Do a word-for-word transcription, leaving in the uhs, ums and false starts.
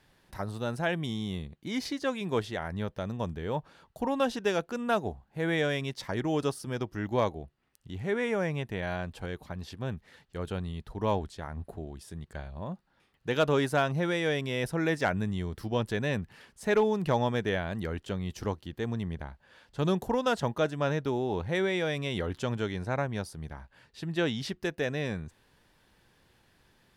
단순한 삶이 일시적인 것이 아니었다는 건데요. 코로나 시대가 끝나고 해외여행이 자유로워졌음에도 불구하고 이 해외여행에 대한 저의 관심은 여전히 돌아오지 않고 있으니까요. 내가 더 이상 해외여행에 설레지 않는 이유 두 번째는 새로운 경험에 대한 열정이 줄었기 때문입니다. 저는 코로나 전까지만 해도 해외여행에 열정적인 사람이었습니다. 심지어 이십 대 때는